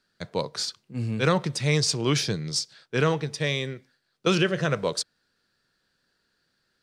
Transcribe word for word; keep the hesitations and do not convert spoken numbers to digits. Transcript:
books. Mm-hmm. They don't contain solutions. They don't contain, those are different kind of books.